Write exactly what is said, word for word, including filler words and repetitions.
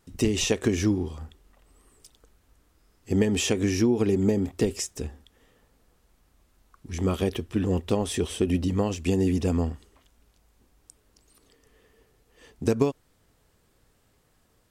C'était chaque jour, et même chaque jour les mêmes textes, où je m'arrête plus longtemps sur ceux du dimanche, bien évidemment. D'abord,